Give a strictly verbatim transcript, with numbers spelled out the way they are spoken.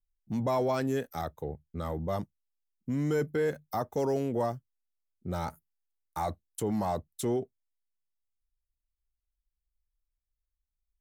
mbawanye akụ na ụba, mmepe akụrụngwa na atụmatụ